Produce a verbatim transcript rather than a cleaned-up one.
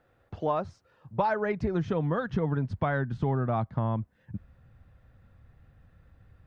Plus, buy Ray Taylor Show merch over at inspired disorder dot com.